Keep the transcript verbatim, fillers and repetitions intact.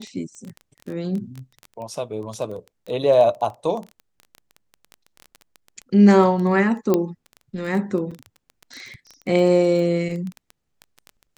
difícil. Bem... Bom saber, bom saber. Ele é ator? Não, não é ator. Não é ator. É...